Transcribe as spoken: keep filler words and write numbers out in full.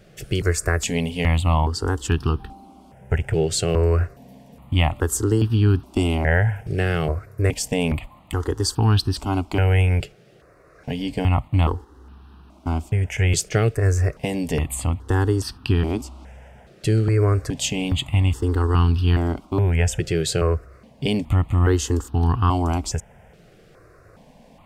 beaver statue in here as well, so that should look pretty cool. So yeah, let's leave you there. Now, next thing. Okay, this forest is kind of going... Are you going up? No. A few trees. Drought has ended, so that is good. Do we want to change anything around here? Oh, yes we do. So, in preparation for our access...